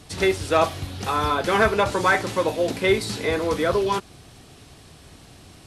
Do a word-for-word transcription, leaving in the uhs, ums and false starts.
This case is up. I uh, don't have enough for Micah for the whole case and or the other one.